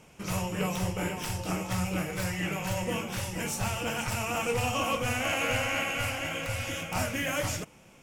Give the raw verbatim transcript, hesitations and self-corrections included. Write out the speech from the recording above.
نایاب قمر لیلا پسر اربابه علی اکبر